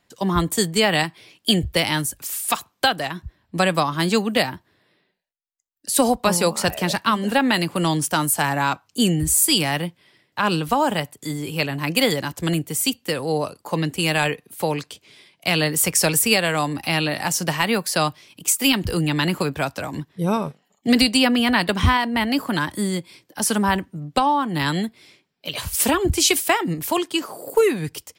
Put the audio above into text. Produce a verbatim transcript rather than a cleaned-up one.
om han tidigare inte ens fattade vad det var han gjorde. Så hoppas oh, jag också att kanske andra människor någonstans här inser allvaret i hela den här grejen. Att man inte sitter och kommenterar folk eller sexualiserar dem. Eller, alltså det här är också extremt unga människor vi pratar om. Ja. Men det är det jag menar. De här människorna, i, alltså de här barnen, eller fram till tjugofem, folk är sjukt